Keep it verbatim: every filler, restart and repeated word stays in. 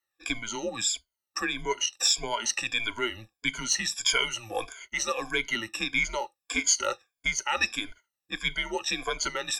Anakin was always pretty much the smartest kid in the room because he's the chosen one. He's not a regular kid. He's not Kitster. He's Anakin. If you'd been watching Phantom Menace